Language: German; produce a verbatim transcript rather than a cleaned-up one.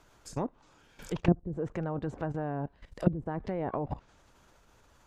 Ne? Ich glaube, das ist genau das, was er, und das sagt er ja auch